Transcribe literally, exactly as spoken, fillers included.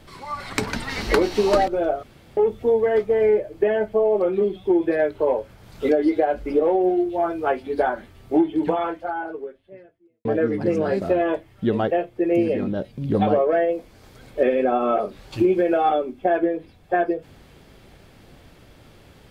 Would you rather old school reggae dancehall or new school dancehall? You know, you got the old one, like you got Buju Banton with Champion and everything like that. Your mic, Destiny and Amarang and uh, even um, Cabin, Cabin.